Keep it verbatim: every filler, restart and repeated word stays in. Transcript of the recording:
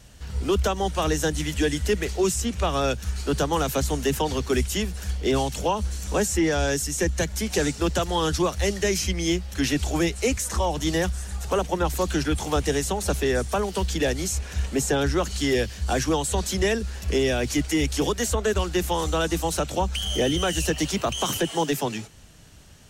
notamment par les individualités, mais aussi par euh, notamment la façon de défendre collective. Et en trois, ouais, c'est, euh, c'est cette tactique avec notamment un joueur Ndai Chimier que j'ai trouvé extraordinaire. C'est pas la première fois que je le trouve intéressant, ça fait pas longtemps qu'il est à Nice, mais c'est un joueur qui est, a joué en sentinelle et euh, qui, était, qui redescendait dans, le défense, dans la défense à trois, et à l'image de cette équipe a parfaitement défendu.